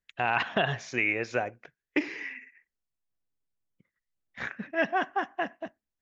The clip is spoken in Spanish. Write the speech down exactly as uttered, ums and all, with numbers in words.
Ah, sí, exacto.